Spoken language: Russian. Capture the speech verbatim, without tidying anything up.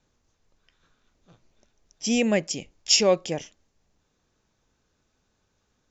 тимати чокер